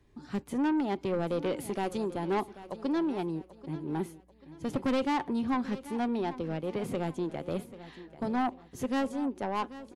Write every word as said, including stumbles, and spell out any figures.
初宮と言われる菅神社の奥宮になります。そしてこれが日本初宮と言われる菅神社です。この菅神社は